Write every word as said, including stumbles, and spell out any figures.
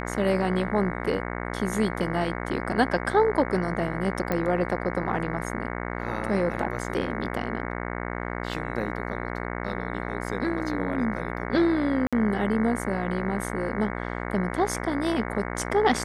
それが日本って気づいてないっていうか、なんか韓国のだよねとか言われたこともありますね。トヨタってみたいな。ヒュンダイとかもとあの日本製で間違われたりとか。うん、うん、ありますあります。まあでも確かね、こっちからし